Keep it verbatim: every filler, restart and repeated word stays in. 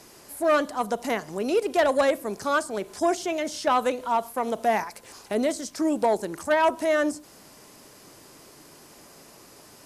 front of the pen. We need to get away from constantly pushing and shoving up from the back. And this is true both in crowd pens